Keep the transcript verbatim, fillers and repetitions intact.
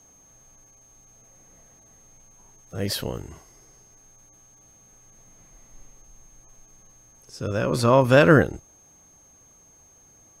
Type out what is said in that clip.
Nice one. So that was all veteran.